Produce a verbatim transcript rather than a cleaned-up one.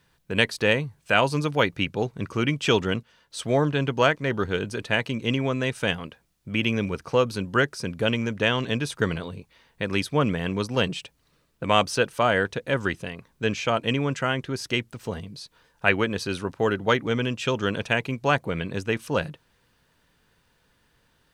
The next day, thousands of white people, including children, swarmed into black neighborhoods attacking anyone they found, beating them with clubs and bricks and gunning them down indiscriminately. At least one man was lynched. The mob set fire to everything, then shot anyone trying to escape the flames. Eyewitnesses reported white women and children attacking black women as they fled.